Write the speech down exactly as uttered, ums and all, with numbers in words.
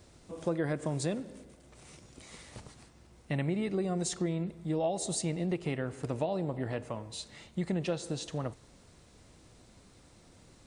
Plug your headphones in, and immediately on the screen you'll also see an indicator for the volume of your headphones. You can adjust this to one of